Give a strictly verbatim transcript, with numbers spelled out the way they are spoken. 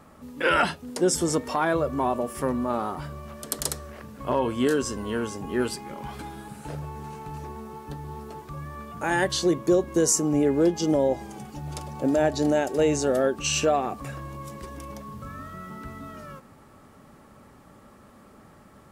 Ugh, this was a pilot model from, uh, oh, years and years and years ago. I actually built this in the original Imagine That Laser Art shop.